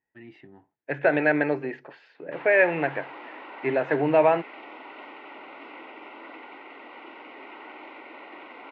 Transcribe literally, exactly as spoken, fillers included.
Buenísimo. Este también hay menos discos. Fue una acá. Y la segunda banda.